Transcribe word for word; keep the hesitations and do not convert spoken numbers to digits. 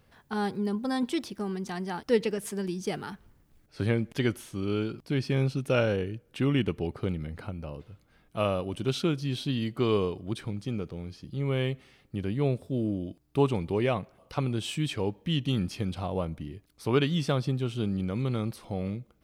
呃，你能不能具体跟我们讲讲对这个词的理解吗？首先这个词最先是在 Julie 的博客里面看到的。呃，我觉得设计是一个无穷尽的东西，因为你的用户多种多样，他们的需求必定千差万别。所谓的意向性就是你能不能从